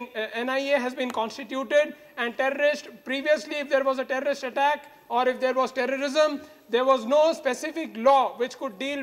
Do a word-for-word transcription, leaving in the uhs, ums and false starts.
N I A has been constituted, and terrorist, previously if there was a terrorist attack or if there was terrorism, there was no specific law which could deal